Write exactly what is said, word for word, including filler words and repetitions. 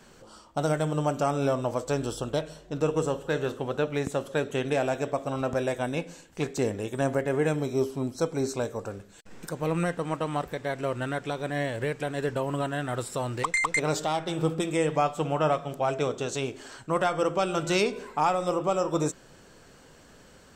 అందుకంటే ముందు మన ఛానల్లో ఉన్న ఫస్ట్ టైం చూస్తుంటే ఇంతవరకు సబ్స్క్రైబ్ చేసుకోకపోతే ప్లీజ్ సబ్స్క్రైబ్ చేయండి. అలాగే పక్కన ఉన్న బెల్ ఐకాన్ని క్లిక్ చేయండి. ఇక నేను పెట్టే వీడియో మీకు యూస్ఫుల్ ఇస్తే ప్లీజ్ లైక్ కొట్టండి. ఇక పొలంనే టొమాటో మార్కెట్ యార్డ్లో నిన్నట్లాగానే రేట్లు అనేది డౌన్గానే నడుస్తూ ఉంది. ఇక్కడ స్టార్టింగ్ ఫిఫ్టీన్ కేజీ బాక్స్ మూడో రకం క్వాలిటీ వచ్చేసి నూట యాభై రూపాయల నుంచి ఆరు వందల రూపాయల వరకు